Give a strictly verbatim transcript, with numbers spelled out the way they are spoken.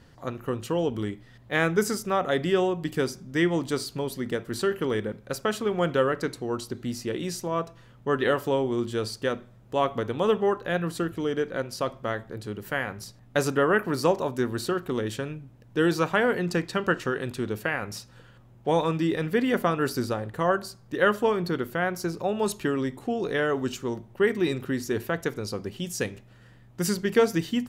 uncontrollably. And this is not ideal because they will just mostly get recirculated, especially when directed towards the P C I E slot, where the airflow will just get blocked by the motherboard and recirculated and sucked back into the fans. As a direct result of the recirculation, there is a higher intake temperature into the fans. While on the NVIDIA Founders design cards, the airflow into the fans is almost purely cool air, which will greatly increase the effectiveness of the heatsink. This is because the heat